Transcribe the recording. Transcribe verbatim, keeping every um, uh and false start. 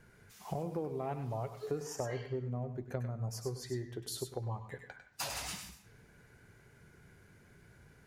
Although landmarked, this site will now become an associated supermarket.